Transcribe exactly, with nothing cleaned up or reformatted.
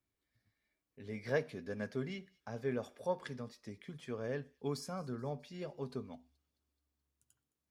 Les Grecs d'Anatolie avaient leur propre identité culturelle au sein de l'Empire ottoman.